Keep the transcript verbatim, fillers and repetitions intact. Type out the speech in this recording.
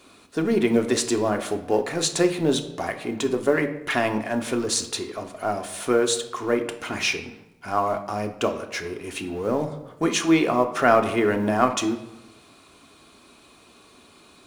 The reading of this delightful book has taken us back into the very pang and felicity of our first great passion, our idolatry, if you will, which we are proud here and now to